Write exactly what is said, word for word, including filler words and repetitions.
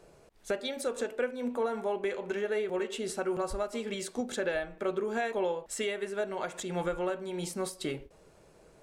Zatímco před prvním kolem volby obdrželi voliči sadu hlasovacích lístků předem, pro druhé kolo si je vyzvednou až přímo ve volební místnosti.